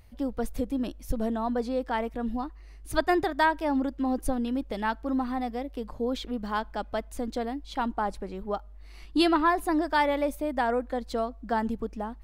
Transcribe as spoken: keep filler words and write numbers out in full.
की उपस्थिति में सुबह नौ बजे ये कार्यक्रम हुआ। स्वतंत्रता के अमृत महोत्सव निमित्त नागपुर महानगर के घोष विभाग का पथ संचलन शाम पाँच बजे हुआ। ये महाल संघ कार्यालय से दारोडकर चौक, गांधी पुतला,